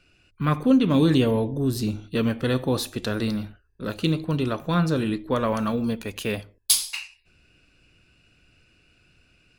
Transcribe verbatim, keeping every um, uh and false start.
Makundi mawili ya wauguzi yamepelekwa hospitalini, lakini kundi la kwanza lilikuwa la wanaume pekee.